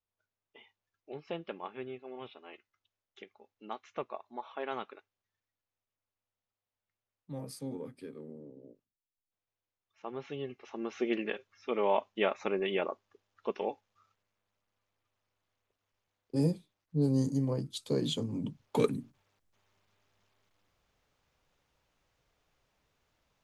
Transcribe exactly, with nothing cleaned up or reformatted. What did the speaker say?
温泉って真冬に行くものじゃないの？結構。夏とか、あんま入らなくない？まあそうだけど、寒すぎると寒すぎるで、それは、いや、それで嫌だってこと？え何今行きたいじゃん、どっかに。